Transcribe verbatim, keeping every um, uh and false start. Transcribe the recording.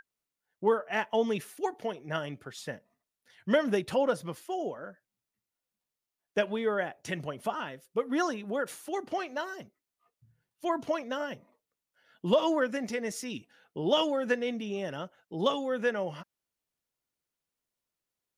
We're at only four point nine percent. Remember, they told us before that we were at ten point five, but really we're at four point nine. four point nine. Lower than Tennessee, lower than Indiana, lower than Ohio.